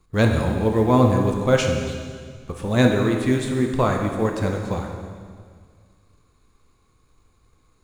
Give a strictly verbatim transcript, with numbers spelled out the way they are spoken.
Renhill overwhelmed him with questions, but Philander refused to reply before ten o'clock.